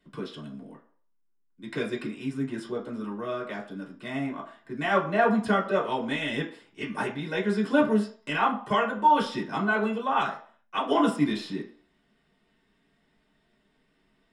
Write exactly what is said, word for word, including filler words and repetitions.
pushed on it more. Because it can easily get swept under the rug after another game. Because now, now we turned up, oh man, it, it might be Lakers and Clippers. And I'm part of the bullshit. I'm not going to even lie. I want to see this shit.